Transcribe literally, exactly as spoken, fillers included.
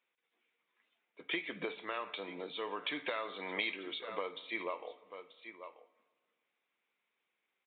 The peak of this mountain is over two thousand meters above sea level. Above sea level.